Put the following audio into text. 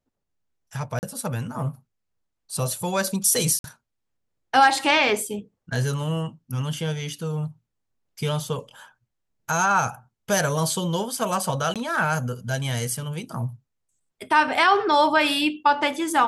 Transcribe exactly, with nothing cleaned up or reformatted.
Rapaz, eu tô sabendo, não. Só se for o S vinte e seis. Eu acho que é esse. Mas eu não, eu não tinha visto que lançou. Ah, pera, lançou novo celular só da linha A, do- da linha S, eu não vi, não. Tá, é o novo aí, hipotetizão.